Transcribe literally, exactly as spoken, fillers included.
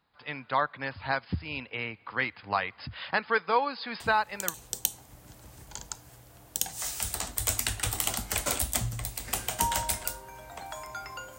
in darkness have seen a great light. And for those who sat in the